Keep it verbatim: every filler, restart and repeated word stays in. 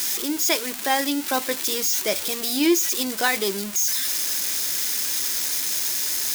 insect repelling properties that can be used in gardens.